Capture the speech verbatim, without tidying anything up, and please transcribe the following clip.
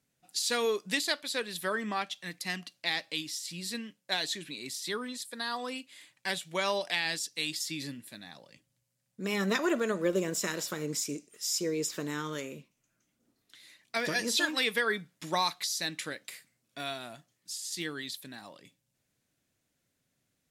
So this episode is very much an attempt at a season, uh, excuse me, a series finale, as well as a season finale. Man, that would have been a really unsatisfying se- series finale. I mean, it's certainly a very Brock-centric uh, series finale.